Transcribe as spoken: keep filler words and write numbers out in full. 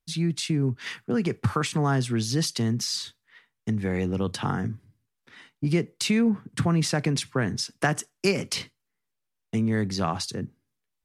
you to really get personalized resistance in very little time. You get two twenty-second sprints. That's it. And you're exhausted.